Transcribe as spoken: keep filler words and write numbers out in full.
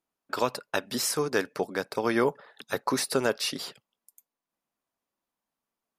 Grotte Abisso del Purgatorio à Custonaci